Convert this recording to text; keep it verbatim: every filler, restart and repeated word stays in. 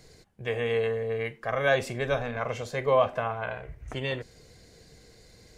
desde carrera de bicicletas en Arroyo Seco hasta Finel.